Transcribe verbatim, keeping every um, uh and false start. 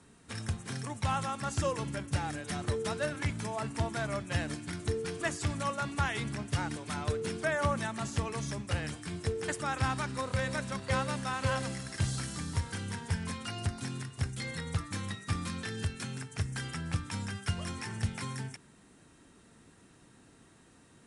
Rubava ma solo per dare la roba del ricco al povero nero. Nessuno l'ha mai incontrato, ma ogni peone ama solo sombrero. E sparava, correva, giocava, parava.